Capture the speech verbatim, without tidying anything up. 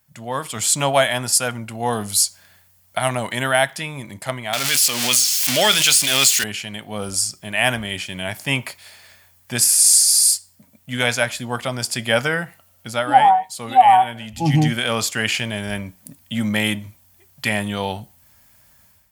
dwarves, or Snow White and the Seven Dwarves, I don't know, interacting and coming out of it. So it was more than just an illustration. It was an animation. And I think this, you guys actually worked on this together. Is that yeah, right? So yeah. Anna, did you mm-hmm. do the illustration and then you made Daniel